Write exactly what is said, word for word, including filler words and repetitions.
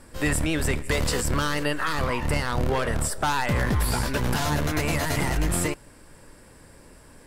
This music, bitch, is mine, and I lay down what inspired. Find the part of me I hadn't seen.